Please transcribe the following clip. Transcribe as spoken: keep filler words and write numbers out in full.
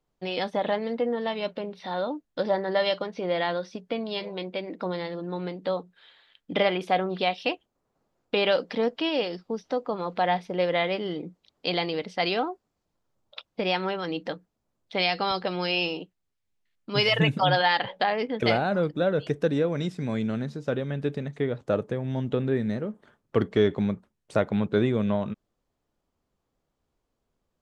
ni- o sea, realmente no lo había pensado, o sea, no lo había considerado. Sí tenía en mente en- como en algún momento realizar un viaje, pero creo que justo como para celebrar el, el aniversario sería muy bonito. Sería como que muy, muy de recordar, ¿sabes? O sea, como Claro, claro, es que estaría buenísimo y no necesariamente tienes que gastarte un montón de dinero, porque como, o sea, como te digo, no,